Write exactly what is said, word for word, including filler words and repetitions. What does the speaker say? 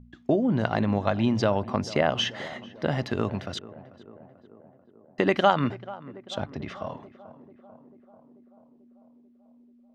Ohne eine moralinsaure Concierge, da hätte irgendwas... »Telegramm«, sagte die Frau.